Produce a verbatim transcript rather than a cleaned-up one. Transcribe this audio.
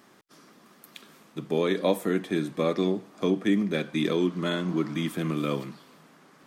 The boy offered his bottle, hoping that the old man would leave him alone.